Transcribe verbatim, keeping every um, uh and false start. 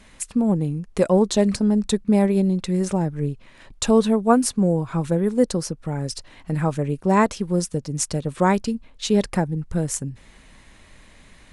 Next morning, the old gentleman took Marian into his library, told her once more how very little surprised, and how very glad he was that instead of writing she had come in person.